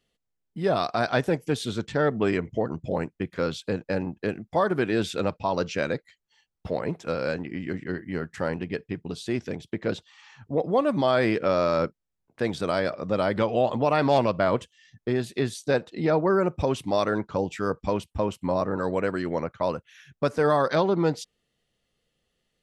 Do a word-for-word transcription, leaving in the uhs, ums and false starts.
Yeah, I, I think this is a terribly important point because, and and, and part of it is an apologetic point, uh, and you, you're you're trying to get people to see things because one of my uh, things that I that I go on, what I'm on about is is that yeah, we're in a postmodern culture, a post postmodern or whatever you want to call it, but there are elements